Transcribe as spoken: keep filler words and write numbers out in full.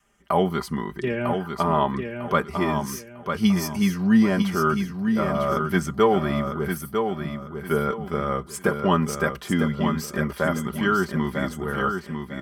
Elvis movie. Yeah. Elvis um, movie. Yeah. But his, um, yeah. but he's he's re-entered, he's, he's re-entered uh, visibility uh, with visibility with the the step one, step two use in the Fast and the Furious movies, where